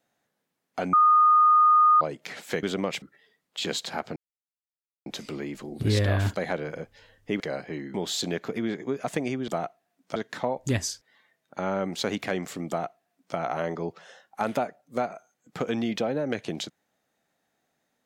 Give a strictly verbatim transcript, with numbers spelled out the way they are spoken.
and like figures are much just happened to believe all this yeah. stuff. They had a he was a who more cynical. He was. I think he was that that a cop. Yes. Um. So he came from that that angle, and that that put a new dynamic into